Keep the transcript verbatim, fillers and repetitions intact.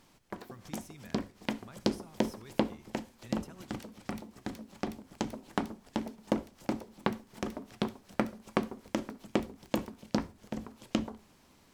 From P C Mac, Microsoft SwiftKey, an intelligent...